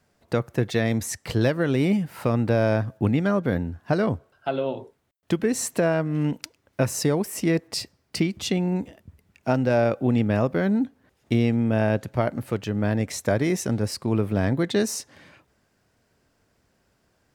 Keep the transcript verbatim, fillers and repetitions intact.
Doktor James Cleverly von der Uni Melbourne. Hallo. Hallo. Du bist ähm, Associate Teaching an der Uni Melbourne im äh, Department for Germanic Studies an der School of Languages.